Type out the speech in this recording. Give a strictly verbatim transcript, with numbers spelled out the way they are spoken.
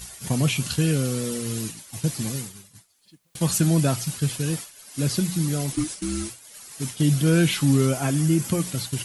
Enfin, moi, je suis très... Euh... En fait, non. J'ai pas forcément d'artiste préféré. La seule qui me vient en tête, c'est Kate Bush ou euh, à l'époque, parce que je